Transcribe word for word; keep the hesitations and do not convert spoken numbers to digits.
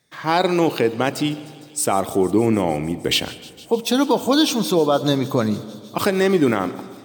هر نوع خدمتی سرخورده و ناامید بشن. خب چرا با خودشون صحبت نمی کنی؟ آخه نمیدونم،